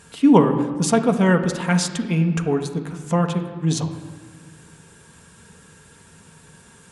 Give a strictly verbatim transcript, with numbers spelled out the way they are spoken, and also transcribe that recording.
cure, the psychotherapist has to aim towards the cathartic result.